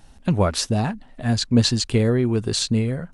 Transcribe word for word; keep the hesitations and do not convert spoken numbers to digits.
"And what's that?" asked Missus Carey with a sneer.